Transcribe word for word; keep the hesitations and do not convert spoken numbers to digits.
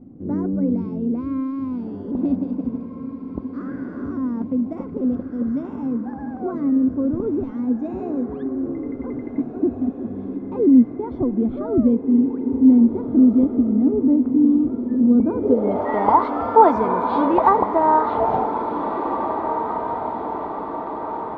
طب لا إله آه في الداخل احتجاج وعن الخروج عجاز. المفتاح بحوزتي لن تخرج في نوبتي. وضعت المفتاح وجلست لأرتاح.